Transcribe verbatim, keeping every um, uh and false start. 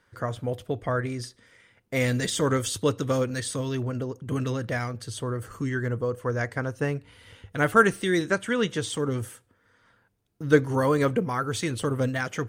across multiple parties, and they sort of split the vote and they slowly dwindle, dwindle it down to sort of who you're going to vote for, that kind of thing. And I've heard a theory that that's really just sort of the growing of democracy and sort of a natural